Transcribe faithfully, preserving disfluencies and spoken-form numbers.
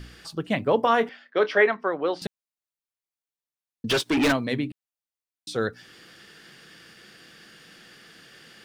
possibly can. Go buy, go trade him for Wilson. Just be, you know, maybe or